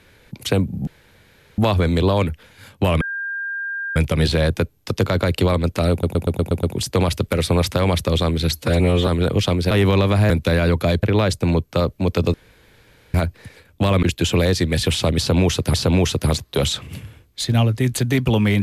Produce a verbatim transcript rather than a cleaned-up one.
sen vahvemmilla on valmentamiseen. Että totta kai kaikki valmentaa sit omasta persoonasta ja omasta osaamisesta. Ja ne osaamisen, osaamisen ei voi olla vähentäjä, joka ei erilaista, mutta, mutta tot, valmistus ole esimies jossain missä muussa tahansa, muussa tahansa työssä. Sinä olet itse diplomiin